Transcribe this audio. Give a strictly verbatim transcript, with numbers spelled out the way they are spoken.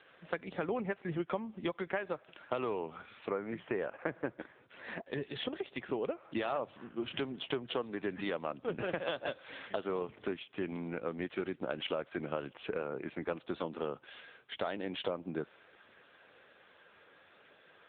Sag ich hallo und herzlich willkommen, Jockel Kaiser. Hallo, freue mich sehr. Ist schon richtig so, oder? Ja, stimmt, stimmt schon mit den Diamanten. Also durch den Meteoriteneinschlag sind halt, äh, ist ein ganz besonderer Stein entstanden, der